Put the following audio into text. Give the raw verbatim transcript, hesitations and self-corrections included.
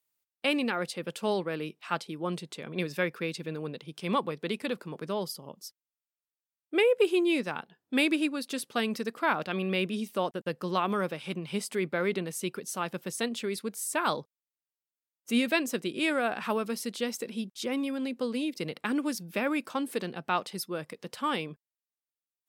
any narrative at all, really, had he wanted to. I mean, he was very creative in the one that he came up with, but he could have come up with all sorts. Maybe he knew that. Maybe he was just playing to the crowd. I mean, maybe he thought that the glamour of a hidden history buried in a secret cipher for centuries would sell. The events of the era, however, suggest that he genuinely believed in it and was very confident about his work at the time.